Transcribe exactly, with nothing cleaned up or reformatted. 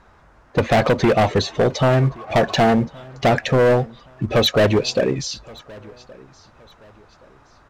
The faculty offers full-time, part-time, doctoral, and postgraduate studies.